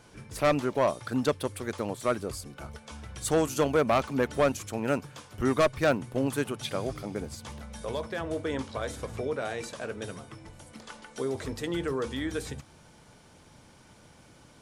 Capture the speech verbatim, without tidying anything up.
사람들과 근접 접촉했던 것으로 알려졌습니다. 서울주 정부의 마크 맥고한 주총리는 불가피한 봉쇄 조치라고 강변했습니다. The lockdown will be in place for four days at a minimum. We will continue to review the situation.